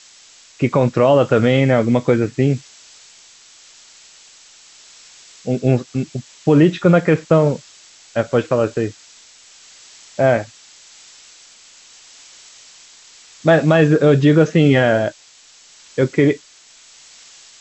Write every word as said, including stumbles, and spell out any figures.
que controla também, né? Alguma coisa assim. Um, um, um um político na questão. É, pode falar isso aí. É, mas, mas eu digo assim, é, eu queria.